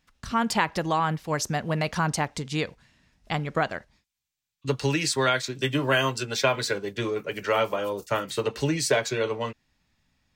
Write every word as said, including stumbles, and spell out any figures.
contacted law enforcement when they contacted you and your brother? The police were actually, they do rounds in the shopping center. They do like a drive-by all the time. So the police actually are the ones